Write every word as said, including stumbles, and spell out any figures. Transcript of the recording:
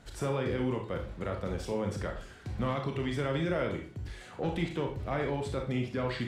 v celej Európe, vrátane Slovenska. No a ako to vyzerá v Izraeli? O týchto aj o ostatných ďalších